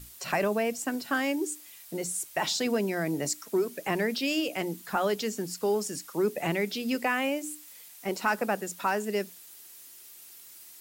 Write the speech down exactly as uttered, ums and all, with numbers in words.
tidal waves sometimes. And especially when you're in this group energy, and colleges and schools is group energy, you guys, and talk about this positive